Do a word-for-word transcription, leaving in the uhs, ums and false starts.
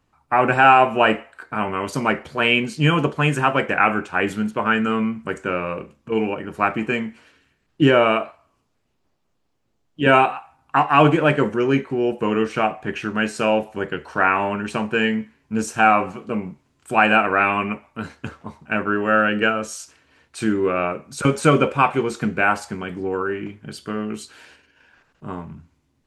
I would have like I don't know some like planes. You know the planes that have like the advertisements behind them, like the, the little like the flappy thing. Yeah, yeah. I'll, I'll get like a really cool Photoshop picture of myself, like a crown or something, and just have them fly that around everywhere, I guess. To uh, so so the populace can bask in my glory, I suppose. Um,